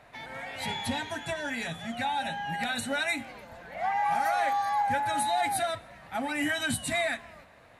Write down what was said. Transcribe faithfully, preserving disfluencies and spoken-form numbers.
September thirtieth, you got it. You guys ready? All right, get those lights up. I want to hear this chant.